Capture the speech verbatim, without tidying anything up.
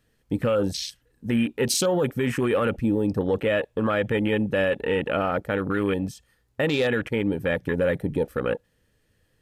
because the it's so like visually unappealing to look at, in my opinion, that it uh, kind of ruins any entertainment factor that I could get from it.